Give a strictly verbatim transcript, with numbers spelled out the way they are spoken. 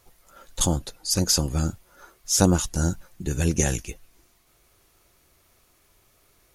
trente, cinq cent vingt Saint-Martin-de-Valgalgues